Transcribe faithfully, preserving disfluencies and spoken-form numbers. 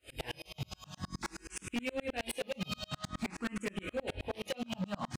비디오에 발색은 객관적이고 공정하며